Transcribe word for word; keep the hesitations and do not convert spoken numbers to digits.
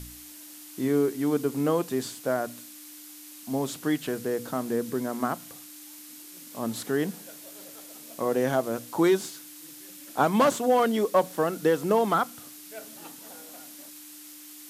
You, you would have noticed that most preachers, they come, they bring a map on screen, or they have a quiz. I must warn you up front, there's no map.